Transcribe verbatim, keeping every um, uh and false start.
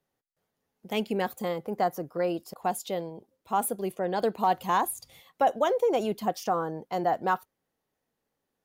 Thank you, Martin. I think that's a great question, possibly for another podcast. But one thing that you touched on and that Martin